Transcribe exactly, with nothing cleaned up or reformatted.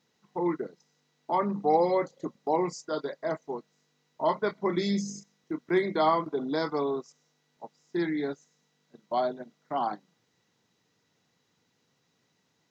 stakeholders on board to bolster the efforts of the police to bring down the levels of serious and violent crime.